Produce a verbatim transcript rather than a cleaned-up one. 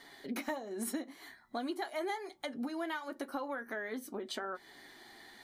Because, let me tell, and then we went out with the coworkers, which are